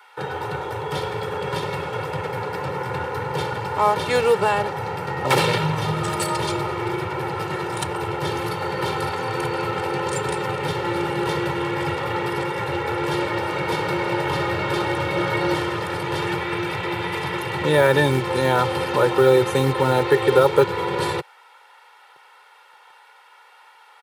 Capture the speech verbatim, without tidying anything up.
Ah yürü ben. Okay. Yeah, I didn't, yeah, like really think when I picked it up, but